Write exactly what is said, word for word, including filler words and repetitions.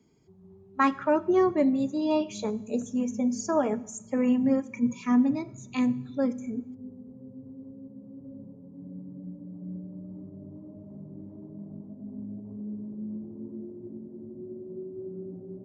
Microbial remediation is used in soils to remove contaminants and pollutants.